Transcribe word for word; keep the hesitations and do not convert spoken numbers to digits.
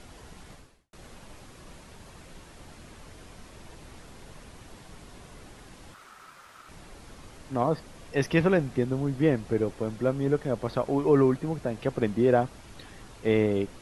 No, es, es que eso lo entiendo muy bien, pero por ejemplo a mí lo que me ha pasado, o, o lo último que también que aprendí era, eh,